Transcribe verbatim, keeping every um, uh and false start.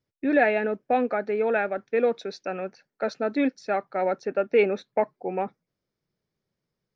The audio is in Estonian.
Ülejäänud pangad ei olevat veel otsustanud, kas nad üldse hakkavad seda teenust pakkuma.